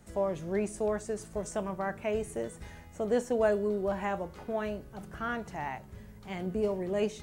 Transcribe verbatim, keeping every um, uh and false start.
as far as resources for some of our cases. So this way we will have a point of contact and build relationships.